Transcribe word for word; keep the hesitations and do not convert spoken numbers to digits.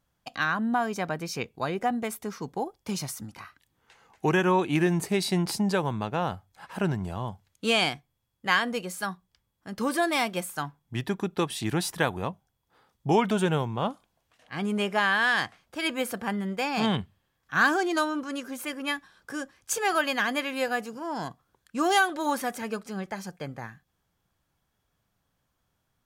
안마의자 받으실 월간 베스트 후보 되셨습니다. 올해로 일흔셋인 친정엄마가 하루는요. 예, 나 안 되겠어. 도전해야겠어. 밑도 끝도 없이 이러시더라고요. 뭘 도전해 엄마? 아니 내가 텔레비에서 봤는데 응. 아흔이 넘은 분이 글쎄 그냥 그 치매 걸린 아내를 위해 가지고 요양보호사 자격증을 따셨댄다.